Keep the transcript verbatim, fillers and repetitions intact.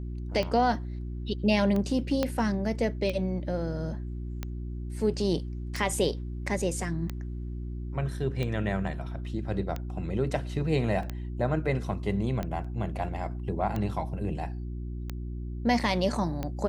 แต่ก็อีกแนวหนึ่งที่พี่ฟังก็จะเป็นเอ่อฟูจิคาเซคาเซซังมันคือเพลงแนวแนวไหนเหรอครับพี่พอดีแบบผมไม่รู้จักชื่อเพลงเลยอะแล้วมันเป็นของเจนนี่เหมือนนัดเหมือนกันไหมครับหรือว่าอันนี้ของคนอื่นแหละไม่ค่ะอันนี้ของคน